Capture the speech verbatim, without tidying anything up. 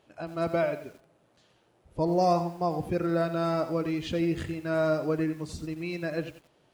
أما بعد، فاللهم اغفر لنا ولشيخنا وللمسلمين أجمعين